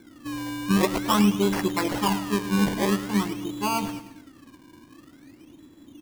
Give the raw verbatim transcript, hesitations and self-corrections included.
No obstante, su paisaje es muy modificado.